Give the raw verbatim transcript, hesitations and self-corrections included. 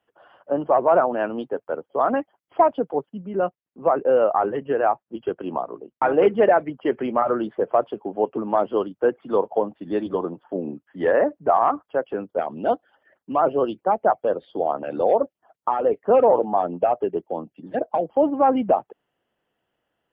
în favoarea unei anumite persoane, face posibilă alegerea viceprimarului. Alegerea viceprimarului se face cu votul majorităților consilierilor în funcție, da, ceea ce înseamnă majoritatea persoanelor ale căror mandate de consilier au fost validate.